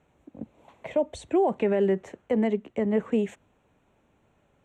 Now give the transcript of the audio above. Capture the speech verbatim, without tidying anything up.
kroppsspråk är väldigt energi